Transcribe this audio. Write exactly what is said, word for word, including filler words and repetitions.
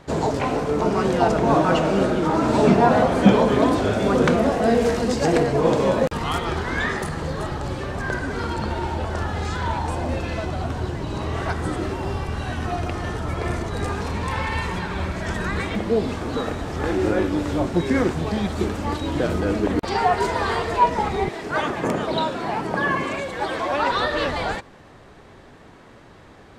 Aman yarabbim, aşk bunu Bakıyoruz.